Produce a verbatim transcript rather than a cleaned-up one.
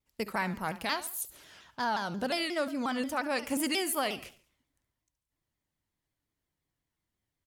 the crime podcasts. Um, but I didn't know if you wanted to talk about it because it is like